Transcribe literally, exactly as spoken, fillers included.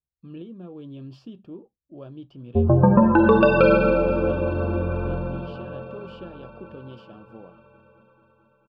Mlima wenye msitu wa miti mirefu ni ishara tosha ya kutonyesha mvua.